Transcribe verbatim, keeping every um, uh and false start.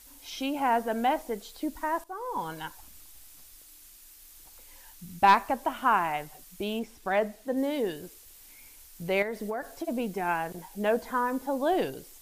she has a message to pass on. Back at the hive, bee spreads the news. There's work to be done, no time to lose.